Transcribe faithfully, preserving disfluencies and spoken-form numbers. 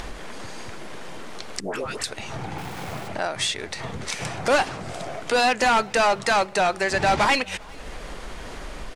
Go this way. Oh shoot. Ah! Ah, dog, dog, dog, dog. There's a dog behind me.